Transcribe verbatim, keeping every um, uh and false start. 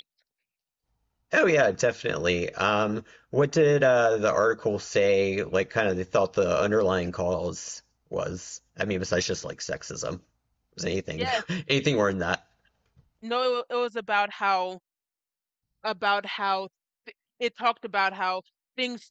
Oh yeah, definitely. Um, what did uh, the article say? Like, kind of, they thought the underlying cause was. I mean, besides just like sexism, was anything Yes. anything more than that? No, it, it was about how about how th- it talked about how things